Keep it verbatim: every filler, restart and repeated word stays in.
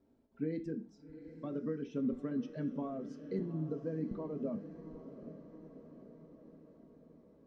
created by the British and the French empires in the very corridor